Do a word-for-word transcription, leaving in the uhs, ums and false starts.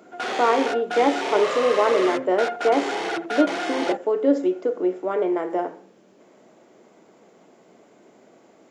five. We just console one another. Just look through the photos we took with one another.